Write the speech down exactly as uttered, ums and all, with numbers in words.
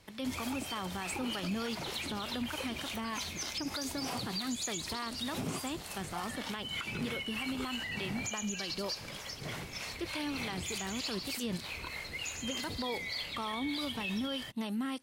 Đêm có mưa rào và dông vài nơi, gió đông cấp hai, cấp ba. Trong cơn dông có khả năng xảy ra lốc, sét và gió giật mạnh, nhiệt độ từ hai mươi lăm đến ba mươi bảy độ. Tiếp theo là dự báo thời tiết biển. Vịnh Bắc Bộ có mưa vài nơi, ngày mai